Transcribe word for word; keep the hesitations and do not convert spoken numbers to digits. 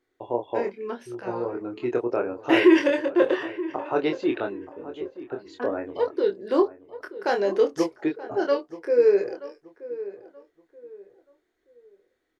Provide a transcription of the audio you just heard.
ははあは。りますか？ああ、なん聞いたことあります。はい。あ、激しい感じですよね。激しい激しくはないのかな。ちょっとロックかな、どっちロック、あ、とロック